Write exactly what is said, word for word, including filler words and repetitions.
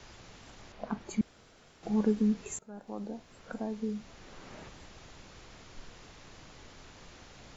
Оптимальный уровень кислорода в крови.